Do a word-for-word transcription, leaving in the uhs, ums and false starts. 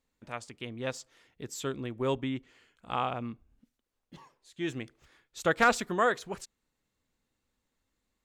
fantastic game. Yes, it certainly will be. Um, excuse me. Starcastic remarks. What's